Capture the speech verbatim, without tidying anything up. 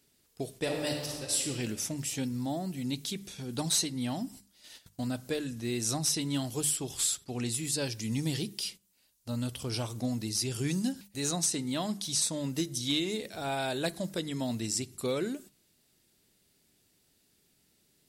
pour permettre d'assurer le fonctionnement d'une équipe d'enseignants qu'on appelle des enseignants ressources pour les usages du numérique, dans notre jargon des ERUN, des enseignants qui sont dédiés à l'accompagnement des écoles